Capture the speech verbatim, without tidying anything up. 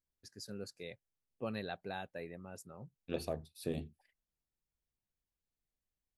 que son los que ponen la plata y demás, ¿no? Exacto, sí.